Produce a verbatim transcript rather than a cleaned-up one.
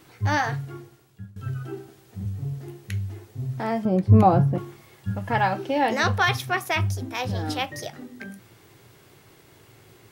Ah. Ah, gente, mostra. O karaokê, olha. Não pode passar aqui, tá, gente? É aqui, ó.